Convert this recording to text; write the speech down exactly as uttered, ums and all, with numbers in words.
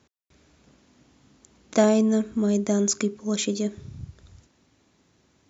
тайна майданской площади